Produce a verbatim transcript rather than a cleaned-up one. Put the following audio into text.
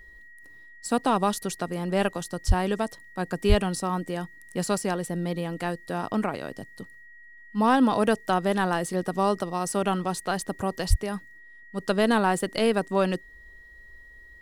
Sotaa vastustavien verkostot säilyvät, vaikka tiedon saantia ja sosiaalisen median käyttöä on rajoitettu. Maailma odottaa venäläisiltä valtavaa sodan vastaista protestia, mutta venäläiset eivät voi nyt